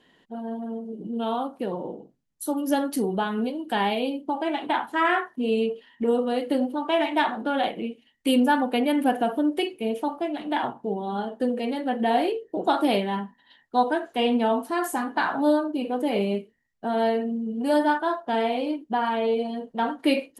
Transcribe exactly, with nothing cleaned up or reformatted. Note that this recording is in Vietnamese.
Ờ, nó kiểu không dân chủ bằng những cái phong cách lãnh đạo khác, thì đối với từng phong cách lãnh đạo bọn tôi lại tìm ra một cái nhân vật và phân tích cái phong cách lãnh đạo của từng cái nhân vật đấy. Cũng có thể là có các cái nhóm khác sáng tạo hơn thì có thể ờ, đưa ra các cái bài đóng kịch